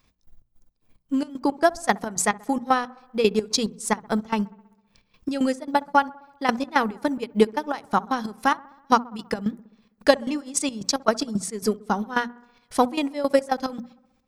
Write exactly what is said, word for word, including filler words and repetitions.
Ngưng cung cấp sản phẩm giặt phun hoa để điều chỉnh giảm âm thanh. Nhiều người dân băn khoăn làm thế nào để phân biệt được các loại pháo hoa hợp pháp hoặc bị cấm. Cần lưu ý gì trong quá trình sử dụng pháo hoa? Phóng viên vê o vê Giao thông